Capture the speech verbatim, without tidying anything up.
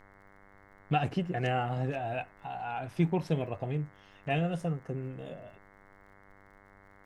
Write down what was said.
ما اكيد يعني ه- ه- في كورس من الرقمين. يعني انا مثلا كان